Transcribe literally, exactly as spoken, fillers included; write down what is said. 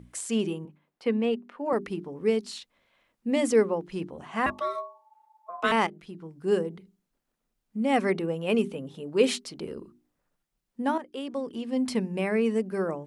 succeeding to make poor people rich, miserable people happy, bad people good, never doing anything he wished to do, not able even to marry the girl